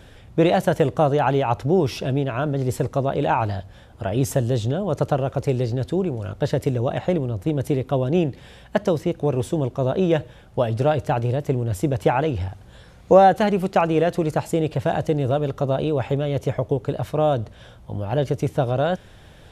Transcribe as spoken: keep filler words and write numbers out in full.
برئاسة القاضي علي عطبوش أمين عام مجلس القضاء الأعلى رئيس اللجنة. وتطرقت اللجنة لمناقشة اللوائح المنظمة لقوانين التوثيق والرسوم القضائية وإجراء التعديلات المناسبة عليها. وتهدف التعديلات لتحسين كفاءة النظام القضائي وحماية حقوق الأفراد ومعالجة الثغرات